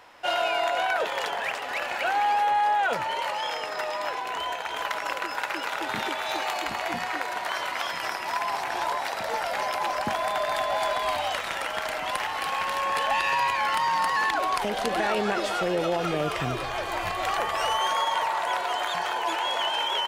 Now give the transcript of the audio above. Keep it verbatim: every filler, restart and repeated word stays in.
Thank you very much for your warm welcome.